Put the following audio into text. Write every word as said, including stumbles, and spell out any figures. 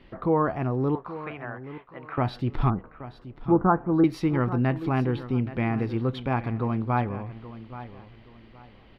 hardcore and a little cleaner than crusty punk. We'll talk to the lead singer of the Ned Flanders themed band as he looks back on going viral.